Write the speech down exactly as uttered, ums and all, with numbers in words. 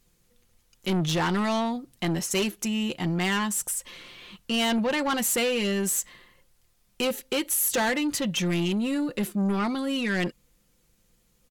in general, and the safety and masks. And what I want to say is, if it's starting to drain you, if normally you're an